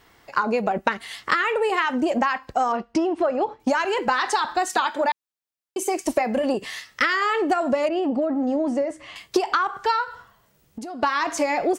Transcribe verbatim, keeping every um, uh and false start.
आगे बढ़ पाए। And we have that team for you. यार ये बैच आपका स्टार्ट हो रहा है sixth February and the very good news is कि आपका जो बैच है उस